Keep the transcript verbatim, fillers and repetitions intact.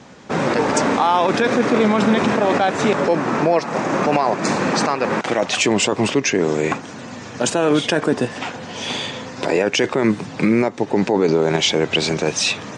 A očekujete li možda neke provokacije? Po, možda, pomalo, standardno. Pratit ćemo u svakom slučaju. I... A šta očekujete? Pa ja očekujem napokon pobjedu ove naše reprezentacije.